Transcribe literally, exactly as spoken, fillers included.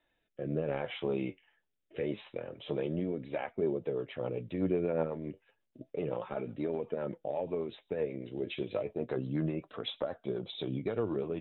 and then actually face them. So they knew exactly what they were trying to do to them, you know, how to deal with them, all those things, which is, I think, a unique perspective. So you get a really